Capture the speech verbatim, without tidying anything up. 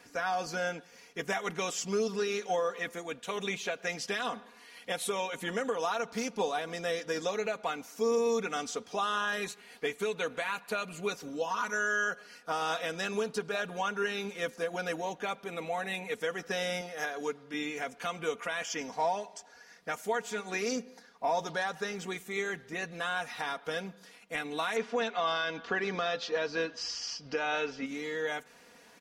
thousand, if that would go smoothly or if it would totally shut things down. And so if you remember, a lot of people, I mean, they, they loaded up on food and on supplies. They filled their bathtubs with water, uh, and then went to bed wondering if they, when they woke up in the morning, if everything uh, would be, have come to a crashing halt. Now, fortunately, all the bad things we fear did not happen, and life went on pretty much as it does year after